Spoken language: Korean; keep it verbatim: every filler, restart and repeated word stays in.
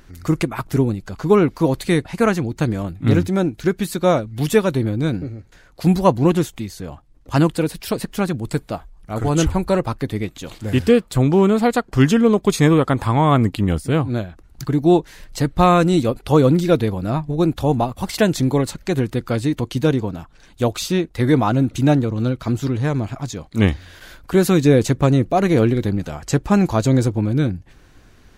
음. 그렇게 막 들어오니까 그걸 그 어떻게 해결하지 못하면 음. 예를 들면 드레피스가 무죄가 되면은 음. 군부가 무너질 수도 있어요. 반역자를 색출, 색출하지 못했다라고 그렇죠. 하는 평가를 받게 되겠죠. 네. 이때 정부는 살짝 불질러 놓고 지내도 약간 당황한 느낌이었어요. 네. 그리고 재판이 여, 더 연기가 되거나 혹은 더 마, 확실한 증거를 찾게 될 때까지 더 기다리거나 역시 되게 많은 비난 여론을 감수를 해야만 하죠. 네. 그래서 이제 재판이 빠르게 열리게 됩니다. 재판 과정에서 보면은